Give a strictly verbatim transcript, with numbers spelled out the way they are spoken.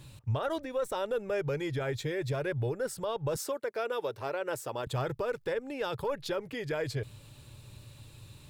મારો દિવસ આનંદમય બની જાય છે જ્યારે બોનસમાં બસો ટકાના વધારાના સમાચાર પર તેમની આંખો ચમકી જાય છે.